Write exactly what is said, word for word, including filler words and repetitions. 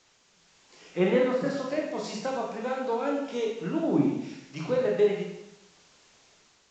E nello stesso tempo si stava privando anche lui di quelle benedizioni